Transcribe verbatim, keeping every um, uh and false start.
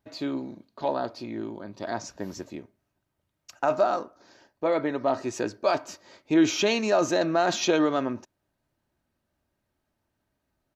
to call out to you and to ask things of you. Aval, but Rabbeinu Bachya says, but here's Sheni al zeh mashe ramam.